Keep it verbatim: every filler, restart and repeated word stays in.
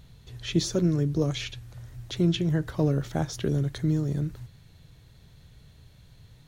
She suddenly blushed, changing her colour faster than a chameleon.